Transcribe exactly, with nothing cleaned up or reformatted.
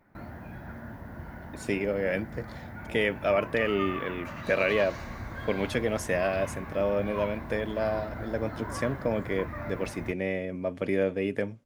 Sí, obviamente. Que aparte el, el Terraria, por mucho que no se ha centrado netamente en la, en la construcción, como que de por sí tiene más variedad de ítems